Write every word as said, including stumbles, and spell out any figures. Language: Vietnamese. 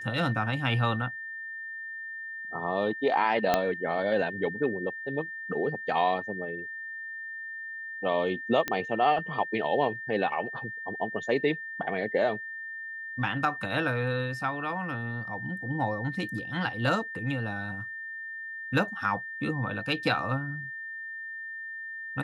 Thế người ta thấy hay hơn đó. Ờ chứ ai đời trời ơi lạm dụng cái nguồn lực tới mức đuổi học trò xong rồi. Rồi lớp mày sau đó nó học yên ổn không, hay là ổng ổng ổng ổng còn sấy tiếp, bạn mày có kể không? Bạn tao kể là sau đó là ổng cũng ngồi ổng thuyết giảng lại lớp, kiểu như là lớp học chứ không phải là cái chợ.